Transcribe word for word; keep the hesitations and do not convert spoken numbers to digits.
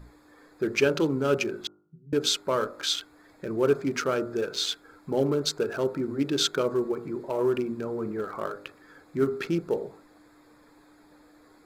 They're gentle nudges, give sparks, and what if you tried this? Moments that help you rediscover what you already know in your heart. Your people